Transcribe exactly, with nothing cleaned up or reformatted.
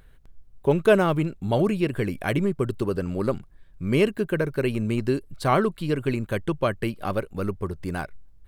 கொங்கனாவின் மௌரியர்களை அடிமைப்படுத்துவதன் மூலம் மேற்கு கடற்கரையின் மீது சாளுக்கியர்களின் கட்டுப்பாட்டை அவர் வலுப்படுத்தினார்.